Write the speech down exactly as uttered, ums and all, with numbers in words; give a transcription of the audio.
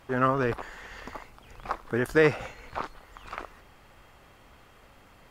You know, they, but if they